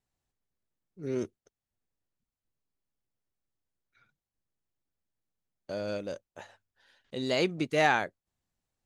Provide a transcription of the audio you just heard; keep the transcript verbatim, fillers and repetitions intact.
مم. آه لا. اللعيب بتاعك